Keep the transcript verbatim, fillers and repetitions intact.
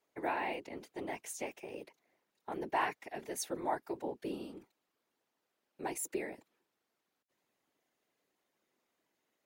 ride into the next decade on the back of this remarkable being, my spirit.